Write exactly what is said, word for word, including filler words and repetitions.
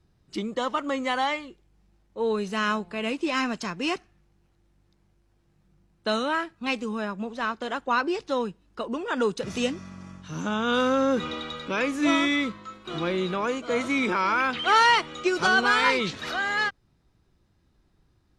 Chính tớ phát minh ra đấy. Ôi dào, cái đấy thì ai mà chả biết. Tớ á, ngay từ hồi học mẫu giáo tớ đã quá biết rồi. Cậu đúng là đồ trận tiến. Hả? Cái gì? À. Mày nói cái gì hả? Ê, cứu tớ với.